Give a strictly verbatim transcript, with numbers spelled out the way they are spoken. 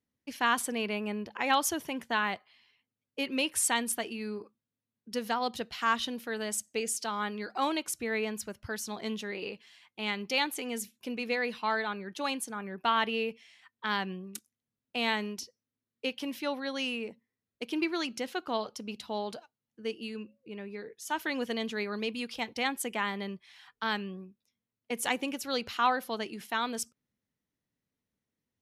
fascinating. And I also think that it makes sense that you developed a passion for this based on your own experience with personal injury. And dancing is can be very hard on your joints and on your body. Um, and it can feel really, it can be really difficult to be told that you, you know, you're suffering with an injury, or maybe you can't dance again. And um, it's, I think it's really powerful that you found this